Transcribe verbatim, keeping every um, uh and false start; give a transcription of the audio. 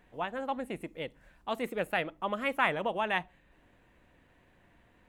ว่าน่าจะต้องเป็นสี่สิบเอ็ดเอาสี่สิบเอ็ดใส่เอามาให้ใส่แล้วบอกว่าอะไร